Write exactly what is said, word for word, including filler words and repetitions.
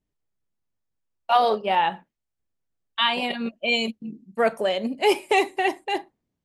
Oh yeah. I am in Brooklyn.